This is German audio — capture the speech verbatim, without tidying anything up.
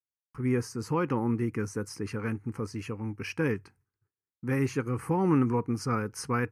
Wie ist es heute um die gesetzliche Rentenversicherung bestellt? Welche Reformen wurden seit